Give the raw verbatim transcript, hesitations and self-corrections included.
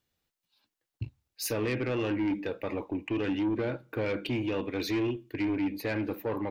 Celebra la lluita per la cultura lliure que aquí i al Brasil prioritzem de forma